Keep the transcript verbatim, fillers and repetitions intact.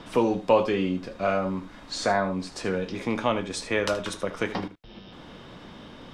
full-bodied um, sound to it. You can kind of just hear that just by clicking